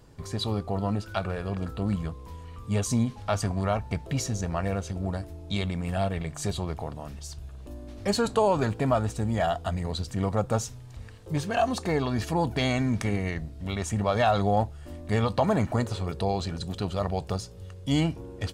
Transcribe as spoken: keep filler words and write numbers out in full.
exceso de cordones alrededor del tobillo y así asegurar que pises de manera segura y eliminar el exceso de cordones. Eso es todo del tema de este día, amigos estilócratas. Y esperamos que lo disfruten, que les sirva de algo, que lo tomen en cuenta, sobre todo si les gusta usar botas, y